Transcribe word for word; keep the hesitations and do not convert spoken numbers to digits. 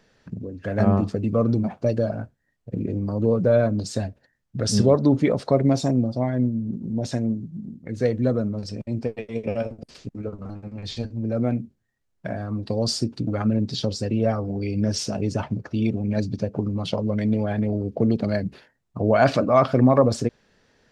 والكلام دي، اه. فدي برضو محتاجة الموضوع ده مش سهل. بس مم. برضو في أفكار مثلا مطاعم مثلا زي بلبن مثلا. أنت إيه رأيك في بلبن؟ أنا شايف بلبن آه، متوسط وبيعمل انتشار سريع، والناس عليه زحمة كتير، والناس بتاكل ما شاء الله منه يعني، وكله تمام. هو قفل آه آخر مرة بس